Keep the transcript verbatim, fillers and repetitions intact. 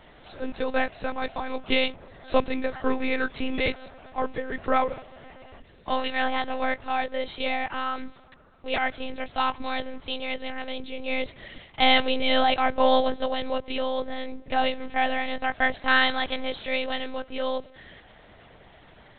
until that semifinal game, something that Hurley and her teammates are very proud of. Well, we really had to work hard this year. Um, we, our teams are sophomores and seniors. We don't have any juniors. And we knew, like, our goal was to win Woodfield and go even further. And it was our first time, like, in history winning Woodfield.